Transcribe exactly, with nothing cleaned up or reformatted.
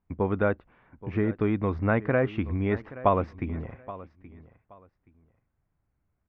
povedať, že je to jedno z najkrajších miest v Palestíne.